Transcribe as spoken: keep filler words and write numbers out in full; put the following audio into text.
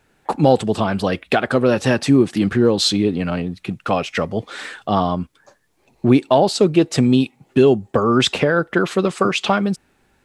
multiple times, like, got to cover that tattoo. If the Imperials see it, you know, it could cause trouble. Um, we also get to meet Bill Burr's character for the first time in